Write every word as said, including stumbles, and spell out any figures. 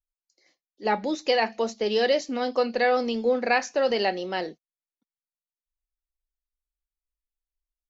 Las búsquedas posteriores no encontraron ningún rastro del animal.